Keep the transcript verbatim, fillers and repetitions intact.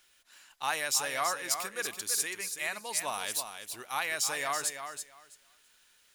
I S A R is committed to saving animals' lives through I S A R's